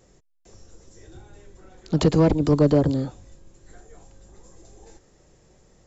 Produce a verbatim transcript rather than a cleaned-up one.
а ты тварь неблагодарная